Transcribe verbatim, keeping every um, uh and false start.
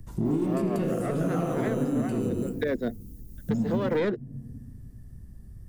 ويمكن كذا عشان عشان عارف الصراحة ممتازة. بس هو الريال